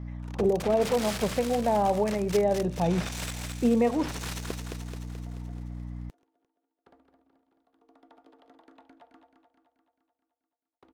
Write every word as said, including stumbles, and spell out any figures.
con lo cual, bueno, pues tengo una buena idea del país y me gusta.